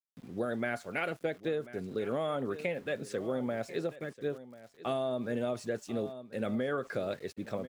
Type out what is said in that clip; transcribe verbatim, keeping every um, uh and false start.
wearing masks are not effective. Then later on, recanted that and said wearing masks is effective. Um, and then obviously that's, you know, in America, it's becoming